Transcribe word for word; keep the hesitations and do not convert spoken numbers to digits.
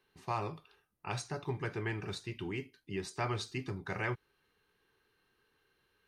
triomfal ha estat completament restituït i està bastit amb carreus irregulars.